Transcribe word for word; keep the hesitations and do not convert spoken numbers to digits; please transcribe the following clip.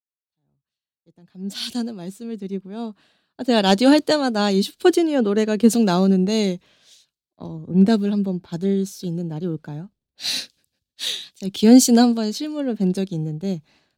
일단 감사하다는 말씀을 드리고요. 아 제가 라디오 할 때마다 이 슈퍼주니어 노래가 계속 나오는데 어 응답을 한번 받을 수 있는 날이 올까요? 제가 규현 씨는 한번 실물로 뵌 적이 있는데